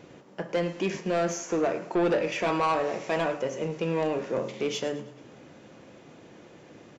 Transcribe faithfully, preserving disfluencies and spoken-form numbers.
attentiveness to like go the extra mile and like find out if there's anything wrong with your patient.